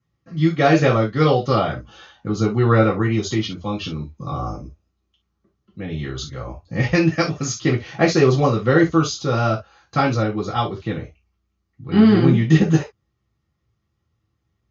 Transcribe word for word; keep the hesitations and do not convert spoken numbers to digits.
You guys have a good old time. It was a, we were at a radio station function um, many years ago, and that was Kimmy. Actually, it was one of the very first uh, times I was out with Kimmy when, mm. when you did that.